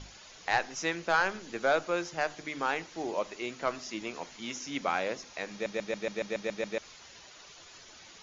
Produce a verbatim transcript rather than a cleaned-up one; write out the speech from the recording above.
At the same time, developers have to be mindful of the income ceiling of E C buyers and their, their, their, their, their, their, their